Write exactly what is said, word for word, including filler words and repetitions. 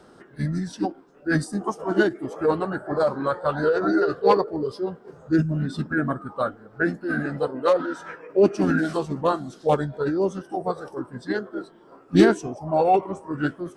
Inicio de distintos proyectos que van a mejorar la calidad de vida de toda la población del municipio de Marquetalia. veinte viviendas rurales, ocho viviendas urbanas, cuarenta y dos estufas de coeficientes, y eso, sumado a otros proyectos